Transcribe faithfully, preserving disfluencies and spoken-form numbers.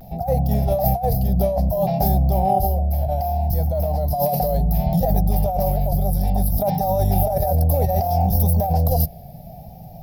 Айкидо, айкидо, от и до. Я здоровый молодой, я веду здоровый образ жизни, с утра делаю зарядку, я ешь не ту смятку.